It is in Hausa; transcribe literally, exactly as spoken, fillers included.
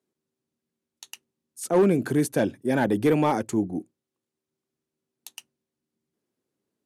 Tsaunin Crystal yana da girma a Togo.